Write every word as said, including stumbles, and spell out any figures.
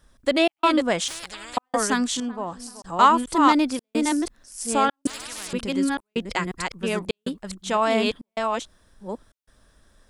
The day on which the sanction was, after many delays, Solomon to this great act was a day of joy and